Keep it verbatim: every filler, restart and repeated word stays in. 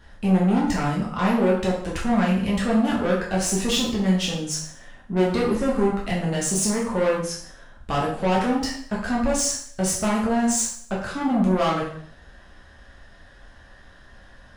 In the meantime, I worked up the twine into a network of sufficient dimensions, rigged it with a hoop and the necessary cords, bought a quadrant, a compass, a spyglass, a common barometer,